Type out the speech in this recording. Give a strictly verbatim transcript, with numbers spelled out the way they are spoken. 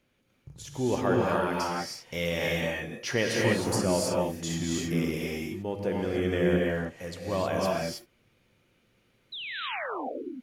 School of Hard Knocks and transformed himself into a multimillionaire as well as